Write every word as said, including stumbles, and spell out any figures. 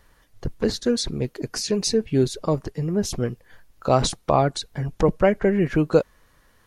The Pistols make extensive use of the investment, cast parts and proprietary Ruger.